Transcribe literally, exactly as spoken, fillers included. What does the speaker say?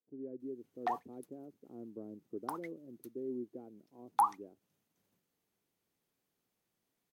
to the Idea to Startup podcast. I'm Brian Scordato, and today we've got an awesome guest.